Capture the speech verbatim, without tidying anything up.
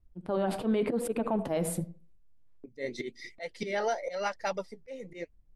Então eu acho que é meio que eu sei o que acontece. Entendi. É que ela, ela acaba se perdendo.